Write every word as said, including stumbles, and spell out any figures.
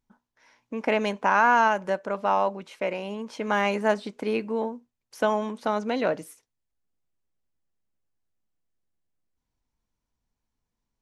incrementada, provar algo diferente, mas as de trigo são, são as melhores.